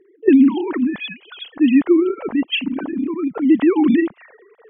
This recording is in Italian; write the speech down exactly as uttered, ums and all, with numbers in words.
enorme, seguito dalla decina di novanta milioni.